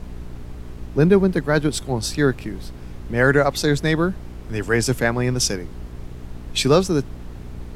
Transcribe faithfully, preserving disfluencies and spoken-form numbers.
Linda went to graduate school in Syracuse, married her upstairs neighbor, and they've raised a family in the city. She loves the